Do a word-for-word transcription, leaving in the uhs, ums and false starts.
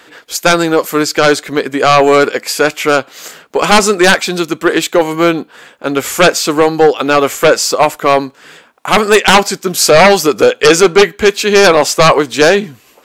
standing up for this guy who's committed the R word, et cetera. But hasn't the actions of the British government and the threats to Rumble and now the threats to Ofcom, haven't they outed themselves that there is a big picture here? And I'll start with Jay.